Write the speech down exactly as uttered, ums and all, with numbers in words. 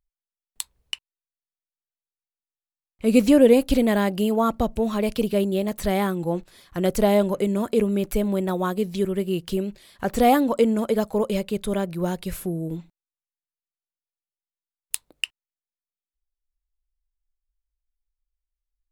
Githiurure kiri na rangi wa purple haria kirigainie na triangle, ana triangle ino irumite mwena wa githiurure giki, a triangle ino igakorwo ihakitwo rangi wa kibuu.